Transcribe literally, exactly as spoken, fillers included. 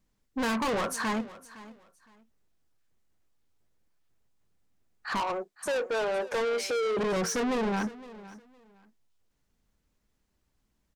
然后我猜。好，这个东西有生命吗？